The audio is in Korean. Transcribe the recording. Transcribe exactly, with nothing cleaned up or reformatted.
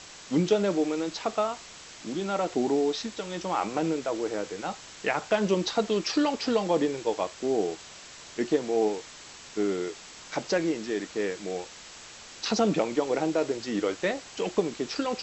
운전해 보면은 차가 우리나라 도로 실정에 좀 안 맞는다고 해야 되나? 약간 좀 차도 출렁출렁거리는 것 같고, 이렇게 뭐, 그, 갑자기 이제 이렇게 뭐, 차선 변경을 한다든지 이럴 때 조금 이렇게 출렁출렁